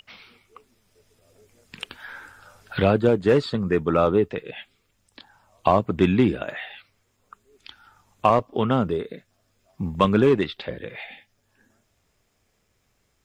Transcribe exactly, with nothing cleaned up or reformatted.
राजा जय सिंह दे बुलावे ते आप दिल्ली आए। आप उन्हां दे बंगले विच ठहरे।